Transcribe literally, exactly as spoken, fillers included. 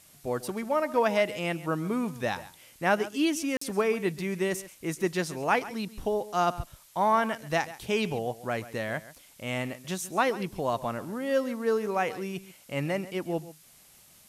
board. So we want to go ahead and remove that. Now the easiest way to do this is to just lightly pull up on that cable right there, and just lightly pull up on it, really, really lightly, and then it will